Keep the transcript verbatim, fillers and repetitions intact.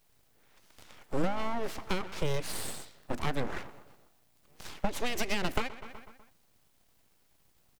Live at peace with everyone. Which means again, if I